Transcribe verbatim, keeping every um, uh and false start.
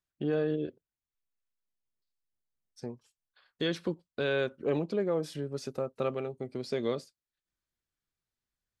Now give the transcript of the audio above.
E aí, sim. E aí, tipo, é, é muito legal isso de você estar trabalhando com o que você gosta.